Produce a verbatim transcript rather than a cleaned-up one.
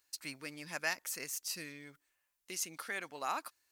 when you have access to this incredible archive.